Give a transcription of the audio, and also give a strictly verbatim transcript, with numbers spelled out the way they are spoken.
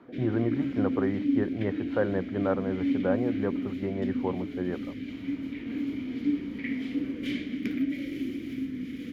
незамедлительно провести неофициальное пленарное заседание для обсуждения реформы Совета.